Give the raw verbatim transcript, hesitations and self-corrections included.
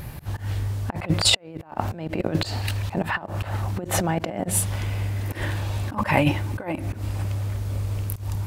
I could show you that. Maybe it would kind of help with some ideas. Okay, great.